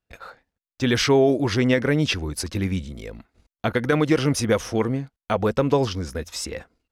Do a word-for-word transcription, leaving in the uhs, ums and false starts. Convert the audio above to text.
Телешоу уже не ограничиваются телевидением. А когда мы держим себя в форме, об этом должны знать все.